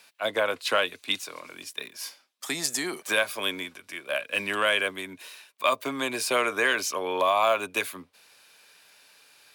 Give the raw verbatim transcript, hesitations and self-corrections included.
I got to try your pizza one of these days. Please do. Definitely need to do that. And you're right. I mean, up in Minnesota, there's a lot of different